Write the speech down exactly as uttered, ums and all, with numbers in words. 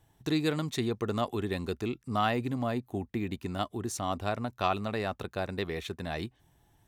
ചിത്രീകരണം ചെയ്യപ്പെടുന്ന ഒരു രംഗത്തിൽ നായകനുമായി കൂട്ടിയിടിക്കുന്ന ഒരു സാധാരണ കാൽനടയാത്രക്കാരന്റെ വേഷത്തിനായി